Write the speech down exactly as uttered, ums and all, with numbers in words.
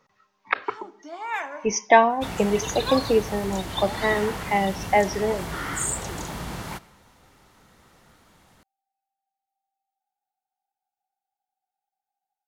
He starred in the second season of Gotham as Azrael.